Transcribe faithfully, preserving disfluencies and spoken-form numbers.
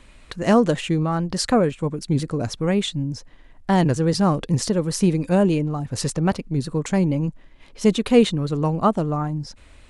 The elder Schumann discouraged Robert's musical aspirations, and as a result, instead of receiving early in life a systematic musical training, his education was along other lines.